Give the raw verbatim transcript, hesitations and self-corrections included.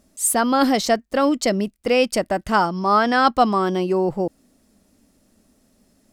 ಸಮಃ ಶತ್ರೌ ಚ ಮಿತ್ರೇ ಚ ತಥಾ ಮಾನಾಪಮಾನಯೋಃ।